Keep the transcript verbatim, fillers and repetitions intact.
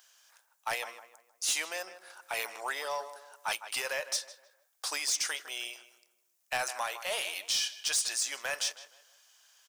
I am human, I am real, I get it. Please treat me as my age, just as you mentioned.